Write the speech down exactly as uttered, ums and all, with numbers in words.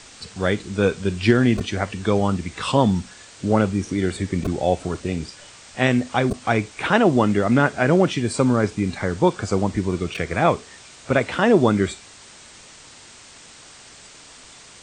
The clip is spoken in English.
right? The the journey that you have to go on to become one of these leaders who can do all four things. And I I kind of wonder, I'm not, I don't want you to summarize the entire book because I want people to go check it out, but I kind of wonder